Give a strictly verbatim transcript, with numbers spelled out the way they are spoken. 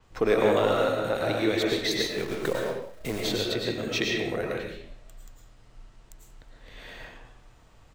put it on a, a U S B stick that we've got inserted in the machine already.